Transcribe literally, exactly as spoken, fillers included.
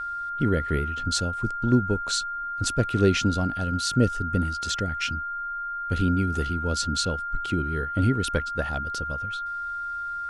He recreated himself with blue books, and speculations on Adam Smith had been his distraction. But he knew that he was himself peculiar, and he respected the habits of others.